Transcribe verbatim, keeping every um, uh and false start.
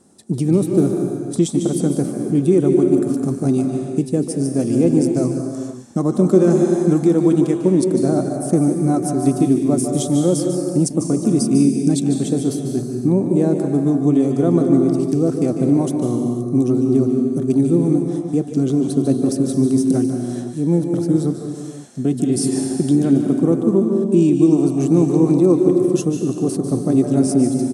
девяносто с лишним процентов людей, работников компании, эти акции сдали. Я не сдал. А потом, когда другие работники опомнились, когда цены на акции взлетели в двадцать с лишним раз, они спохватились и начали обращаться в суды. Ну, я как бы был более грамотный в этих делах, я понимал, что нужно делать организованно. Я предложил им создать профсоюз «Магистраль». И мы с профсоюзом обратились в Генеральную прокуратуру, и было возбуждено уголовное дело против высшего руководства компании «Транснефть».